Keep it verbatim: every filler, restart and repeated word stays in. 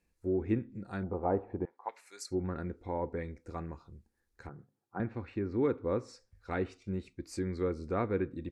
wo hinten ein Bereich für den Kopf ist, wo man eine Powerbank dran machen kann. Einfach hier so etwas reicht nicht, beziehungsweise da werdet ihr die